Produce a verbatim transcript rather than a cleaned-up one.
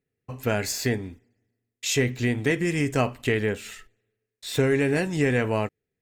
versin şeklinde bir hitap gelir. Söylenen yere var.